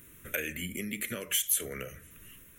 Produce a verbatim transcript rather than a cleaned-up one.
Aldi in die Knautschzone.